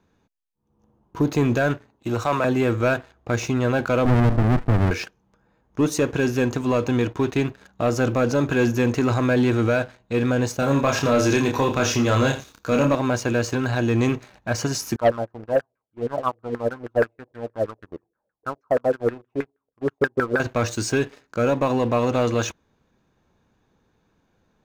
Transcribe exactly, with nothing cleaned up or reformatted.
Putin'dən İlham Əliyev və Paşinyana Qarabağla bağlı. Rusiya prezidenti Vladimir Putin, Azərbaycan prezidenti İlham Əliyev və Ermənistanın baş naziri Nikol Paşinyanı Qarabağ məsələsinin həllinin əsas istiqamətində yeni addımları müzakirə etməyə dəvət edir. Tam xəbər verir ki, Rusiya dövlət başçısı Qarabağla bağlı razılaşma